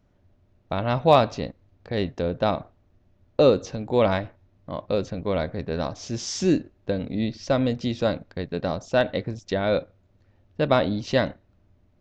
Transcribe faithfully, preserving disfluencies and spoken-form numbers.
把它化简，可以得到二乘过来哦，二乘过来可以得到十四等于上面计算可以得到 三 x 加二，再把移项